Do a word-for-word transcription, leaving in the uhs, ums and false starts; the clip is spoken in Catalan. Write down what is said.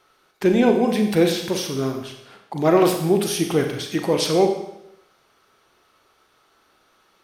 Tenia alguns interessos personals, com ara les motocicletes i qualsevol